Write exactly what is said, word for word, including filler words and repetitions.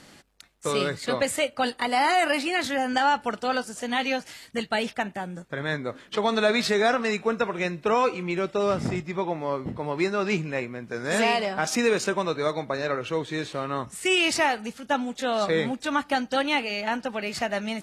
todo sí, eso. Yo empecé, con, a la edad de Regina yo ya andaba por todos los escenarios del país cantando. Tremendo. Yo cuando la vi llegar me di cuenta porque entró y miró todo así, tipo como, como viendo Disney, ¿me entendés? Claro. Así debe ser cuando te va a acompañar a los shows y eso, ¿no? Sí, ella disfruta mucho, sí. mucho más que Antonia, que Anto por ella también